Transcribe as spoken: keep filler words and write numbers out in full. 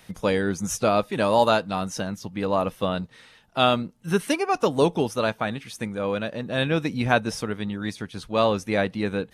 players and stuff. You know, all that nonsense will be a lot of fun. Um, the thing about the locals that I find interesting, though, and I, and I know that you had this sort of in your research as well, is the idea that